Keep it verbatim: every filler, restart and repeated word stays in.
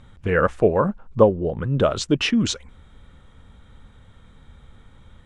Therefore, the woman does the choosing.